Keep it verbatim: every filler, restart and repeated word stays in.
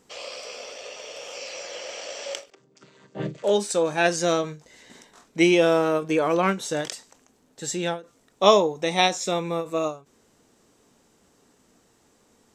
Also has um the uh the alarm set to see how. Oh, they had some of uh